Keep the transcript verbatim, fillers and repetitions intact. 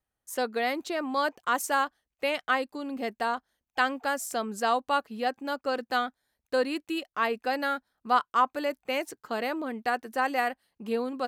सगळ्यांचें मत आसा तें आयकून घेता, तांकां समजावपाक यत्न करतां, तरी तीं आयकना वा आपलें तेंच खरें म्हणटात जाल्यार घेवन बसतात.